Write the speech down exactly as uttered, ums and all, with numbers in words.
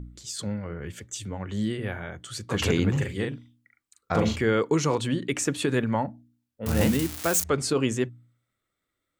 qui sont euh, effectivement liés à tout cet achat de Cocaïne. matériel. Ah oui. Donc euh, aujourd'hui, exceptionnellement, on Ouais. n'est pas sponsorisé